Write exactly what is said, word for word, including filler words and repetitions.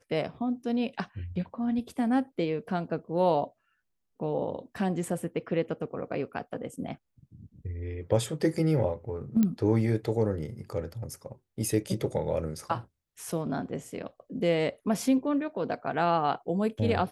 て、本当にあ旅行に来たなっていう感覚をこう感じさせてくれたところが良かったですね。えー、場所的にはこう、うん、どういうところに行かれたんですか？遺跡とかがあるんですか？あ、そうなんですよ。で、まあ、新婚旅行だから思いっきり遊